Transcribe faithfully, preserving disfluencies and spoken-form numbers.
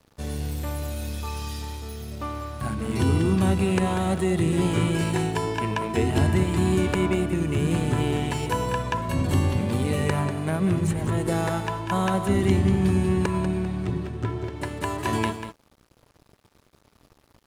මගේ ආදරේ නුඹේ හදෙහි පිබිදුනේ මිය යන්නම් සැමදා ආදරෙන්